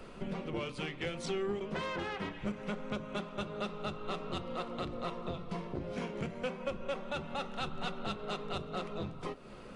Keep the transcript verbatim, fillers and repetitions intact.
was against the rules.